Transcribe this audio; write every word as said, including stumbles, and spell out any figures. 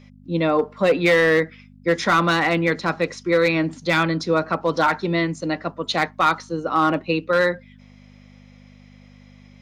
you know, put your your trauma and your tough experience down into a couple documents and a couple check boxes on a paper.